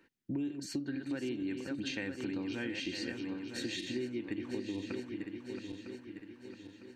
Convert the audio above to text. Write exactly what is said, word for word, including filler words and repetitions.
Мы с удовлетворением отмечаем продолжающееся осуществление переходного процесса.